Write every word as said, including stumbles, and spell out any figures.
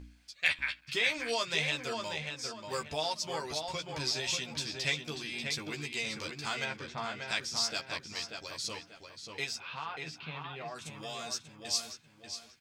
Game one, they had their moments, where Baltimore was put in position to take the lead, to win the game, but time after time, Texas stepped up and made the play. So, as hot as Camden Yards was, as